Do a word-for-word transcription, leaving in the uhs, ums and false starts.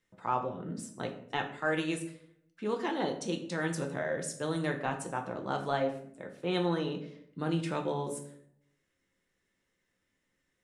problems. Like at parties, people kind of take turns with her, spilling their guts about their love life, their family, money troubles.